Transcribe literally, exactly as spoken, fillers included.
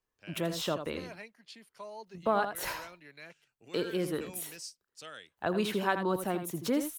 dress shopping. Isn't that handkerchief called that you but wear around your neck? it isn't. No mis- Sorry. I wish we had more time to gist,